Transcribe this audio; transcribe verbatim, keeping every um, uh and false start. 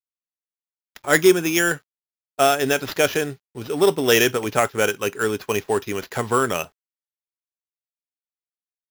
Our game of the year uh, in that discussion was a little belated, but we talked about it like early twenty fourteen with Caverna.